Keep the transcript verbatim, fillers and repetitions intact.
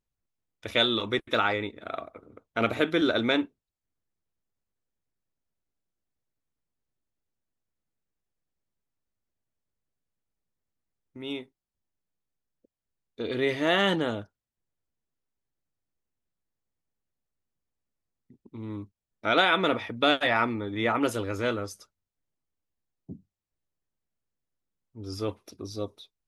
تخيل لو بيت العيانين. انا بحب الالمان. مين؟ ريهانة. امم. لا يا عم انا بحبها يا عم، دي عامله زي الغزاله يا اسطى. بالظبط بالظبط.